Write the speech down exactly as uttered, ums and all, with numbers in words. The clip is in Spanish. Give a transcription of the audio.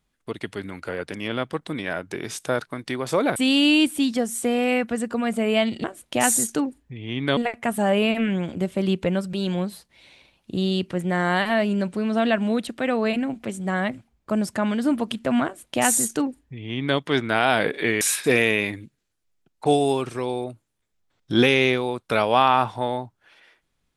porque pues nunca había tenido la oportunidad de estar contigo a solas. Sí, sí, yo sé, pues de como ese día, en- ¿qué haces tú? Sí, no. En la casa de, mm, de Felipe nos vimos y pues nada, y no pudimos hablar mucho, pero bueno, pues nada, conozcámonos un poquito más. ¿Qué haces tú? Sí, no, pues nada, es, eh, corro, leo, trabajo